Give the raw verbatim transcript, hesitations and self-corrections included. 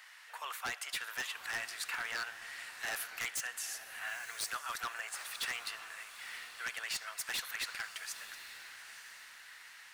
qualified teacher of the visually impaired, who's Carrie Ann uh, from Gateshead, uh, and was not, I was nominated for changing the, the regulation around special facial characteristics.